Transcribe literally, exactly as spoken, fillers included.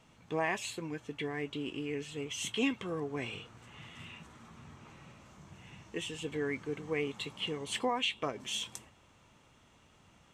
blasts them with the dry D E as they scamper away. This is a very good way to kill squash bugs.